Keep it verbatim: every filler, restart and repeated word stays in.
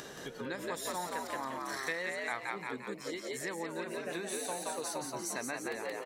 neuf trois cent quatre-vingt-treize à route de Gaudier, zéro neuf deux cent soixante-dix à Mazères.